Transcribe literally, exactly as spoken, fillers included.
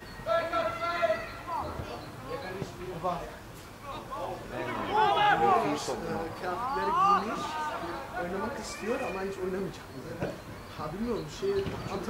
Kıyafetleri giymiş, oynamak istiyor ama hiç oynamayacak. Ha bilmiyorum, şey...